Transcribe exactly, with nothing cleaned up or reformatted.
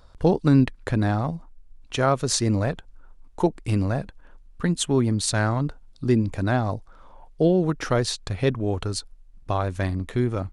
Portland Canal, Jarvis Inlet, Cook Inlet, Prince William Sound, Lynn Canal, all were traced to headwaters by Vancouver.